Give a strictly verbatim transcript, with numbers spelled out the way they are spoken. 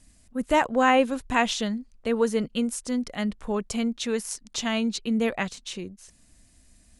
With that wave of passion, there was an instant and portentous change in their attitudes.